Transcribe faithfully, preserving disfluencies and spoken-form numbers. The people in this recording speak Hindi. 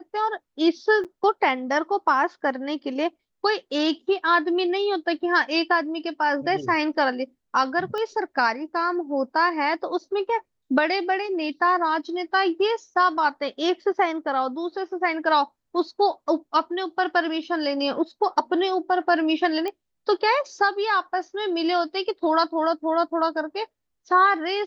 सकते हैं। और इसको टेंडर को पास करने के लिए कोई एक ही आदमी नहीं होता कि हाँ एक आदमी के पास गए हम्म। साइन कर लिए। अगर कोई सरकारी काम होता है तो उसमें क्या, बड़े बड़े नेता राजनेता ये सब आते हैं, एक से साइन कराओ, दूसरे से साइन कराओ, उसको उ- अपने ऊपर परमिशन लेनी है, उसको अपने ऊपर परमिशन लेनी। तो क्या है, सब ये आपस में मिले होते हैं कि थोड़ा थोड़ा थोड़ा थोड़ा करके सारे